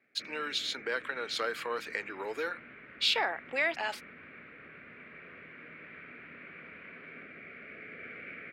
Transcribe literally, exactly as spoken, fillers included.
Listeners, some background on Cyforth and your role there? Sure. We're a